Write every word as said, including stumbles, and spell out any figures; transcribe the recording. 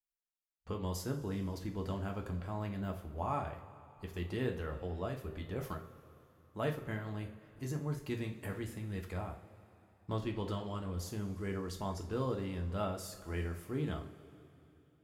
Put most simply, most people don't have a compelling enough why. If they did, their whole life would be different. Life, apparently, isn't worth giving everything they've got. Most people don't want to assume greater responsibility and thus greater freedom.